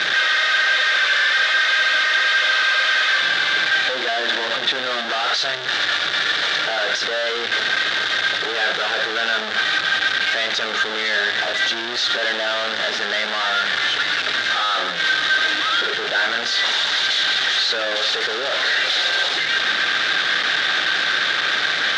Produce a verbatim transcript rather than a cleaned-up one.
Hey guys, welcome to a new unboxing. Uh, today we have the Hypervenom Phantom Premier F Gs, better known as the Neymar um, Liquid Diamonds. So let's take a look.